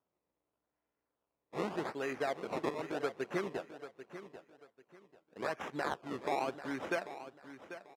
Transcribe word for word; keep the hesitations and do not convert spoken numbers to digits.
Jesus lays out the standard of the kingdom. And that's Matthew five through seven.